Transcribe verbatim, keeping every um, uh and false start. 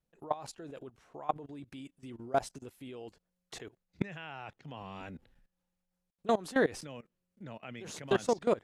roster that would probably beat the rest of the field too. Nah, come on. No, I'm serious. No, no, I mean, they're, come they're on. They're so good.